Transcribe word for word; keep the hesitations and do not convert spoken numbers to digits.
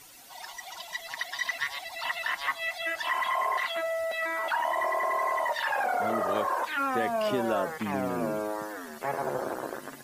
Angriff der Killerbienen.